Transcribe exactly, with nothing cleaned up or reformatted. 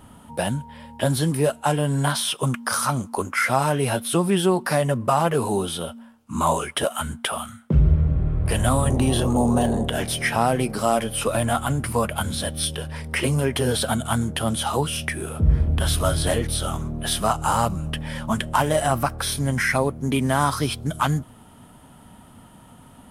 Ben, dann sind wir alle nass und krank und Charlie hat sowieso keine Badehose, maulte Anton. Genau in diesem Moment, als Charlie gerade zu einer Antwort ansetzte, klingelte es an Antons Haustür. Das war seltsam, es war Abend und alle Erwachsenen schauten die Nachrichten an.